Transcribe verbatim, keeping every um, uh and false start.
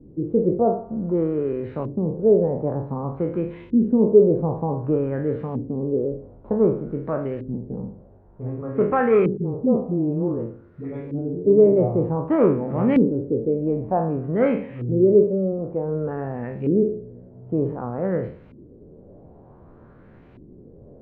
C'était pas des chansons très intéressantes, c'était, ils chantaient des chansons de guerre, des chansons de... Vous savez, c'était pas des chansons. C'est pas les chansons qu'ils voulaient. Ils les laissaient chanter, vous comprenez, parce que c'était une femme, ils venaient, mais il y avait qu'un guitariste qui...